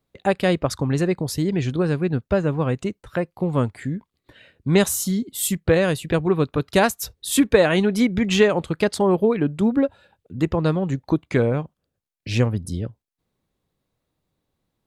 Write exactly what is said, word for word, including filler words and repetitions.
Akai parce qu'on me les avait conseillés, mais je dois avouer ne pas avoir été très convaincu. Merci, super et super boulot votre podcast. Super, il nous dit budget entre quatre cents euros et le double, dépendamment du coup de cœur. J'ai envie de dire